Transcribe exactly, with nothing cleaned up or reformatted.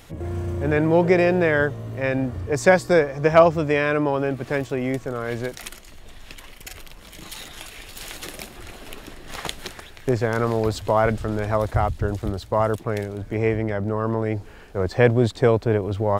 And then we'll get in there and assess the, the health of the animal and then potentially euthanize it. This animal was spotted from the helicopter and from the spotter plane. It was behaving abnormally. So its head was tilted, it was walking.